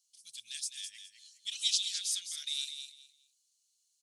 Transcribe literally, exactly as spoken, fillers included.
with a nest egg. We don't usually have somebody